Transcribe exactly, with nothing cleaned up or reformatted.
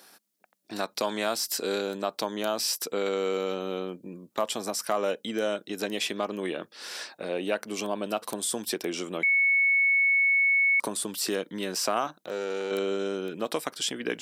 Natomiast, natomiast patrząc na skalę, ile jedzenia się marnuje, jak dużo mamy nadkonsumpcję tej żywności, konsumpcję mięsa, no to faktycznie widać,